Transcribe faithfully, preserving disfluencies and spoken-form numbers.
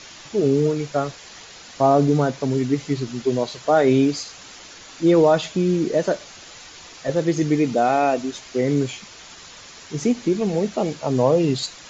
única, fala de uma época muito difícil do, do nosso país, e eu acho que essa, essa visibilidade, os prêmios, incentiva muito a, a nós